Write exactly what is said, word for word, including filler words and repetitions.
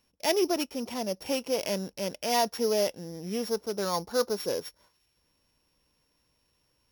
anybody can kind of take it and, and add to it and use it for their own purposes.